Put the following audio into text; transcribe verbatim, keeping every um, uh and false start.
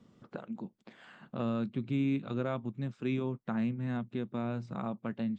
भुगतान को। अ, क्योंकि अगर आप उतने फ्री हो, टाइम है आपके पास, आप अटेंशन